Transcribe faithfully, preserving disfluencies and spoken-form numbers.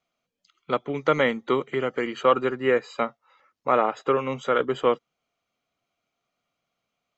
L'appuntamento era per il sorgere di essa, ma l'astro non sarebbe sorto.